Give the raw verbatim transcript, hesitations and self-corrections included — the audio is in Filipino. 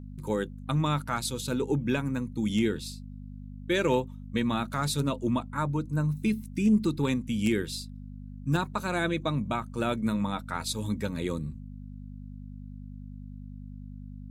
court ang mga kaso sa loob lang ng two years. Pero may mga kaso na umaabot ng fifteen to twenty years. Napakarami pang backlog ng mga kaso hanggang ngayon.